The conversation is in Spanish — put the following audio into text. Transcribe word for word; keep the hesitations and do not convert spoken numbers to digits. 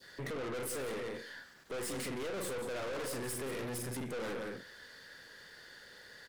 que volverse pues ingenieros o operadores en este, en este tipo de,